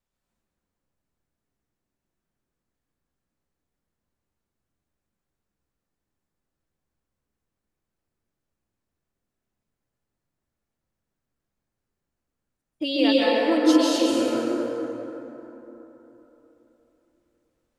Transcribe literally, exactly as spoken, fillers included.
Sí, acá hay muchísimo.